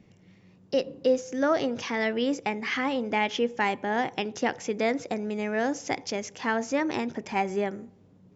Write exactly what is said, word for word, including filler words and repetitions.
It is low in calories and high in dietary fibre antioxidants and minerals such as calcium and potassium